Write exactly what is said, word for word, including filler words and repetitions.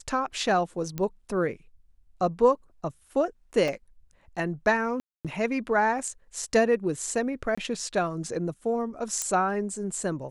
top shelf was Book Three, a book a foot thick and bound in heavy brass studded with semi-precious stones in the form of signs and symbols.